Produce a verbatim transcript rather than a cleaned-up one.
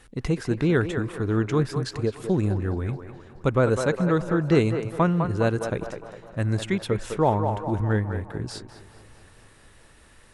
It takes a day or two for the rejoicings to get fully underway, but by the second or third day, the fun is at its height, and the streets are thronged with merrymakers.